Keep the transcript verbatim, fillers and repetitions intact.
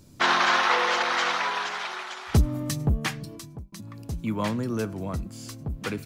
You only live once, but if